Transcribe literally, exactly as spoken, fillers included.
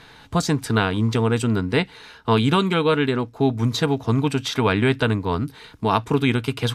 퍼센트나 인정을 해줬는데 어, 이런 결과를 내놓고 문체부 권고 조치를 완료했다는 건 뭐 앞으로도 이렇게 계속